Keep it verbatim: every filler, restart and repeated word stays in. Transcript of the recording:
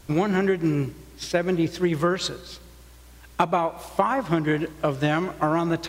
one hundred seventy-three verses. About five hundred of them are on the